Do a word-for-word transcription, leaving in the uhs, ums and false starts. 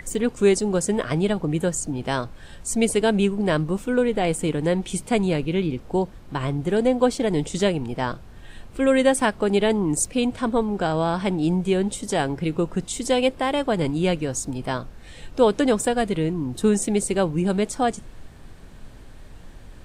스미스를 구해준 것은 아니라고 믿었습니다. 스미스가 미국 남부 플로리다에서 일어난 비슷한 이야기를 읽고 만들어낸 것이라는 주장입니다. 플로리다 사건이란 스페인 탐험가와 한 인디언 추장 그리고 그 추장의 딸에 관한 이야기였습니다. 또 어떤 역사가들은 존 스미스가 위험에 처하지